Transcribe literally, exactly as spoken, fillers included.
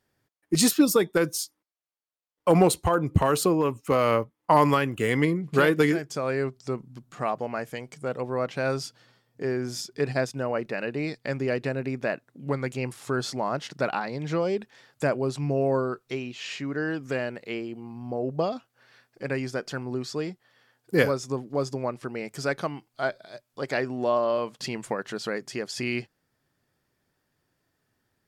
it just feels like that's almost part and parcel of uh, online gaming, right? Can, like, can I tell you the, the problem I think that Overwatch has is it has no identity, and the identity that when the game first launched that I enjoyed, that was more a shooter than a MOBA, and I use that term loosely, yeah. was the was the one for me, because I come I, I like I love Team Fortress, right? T F C.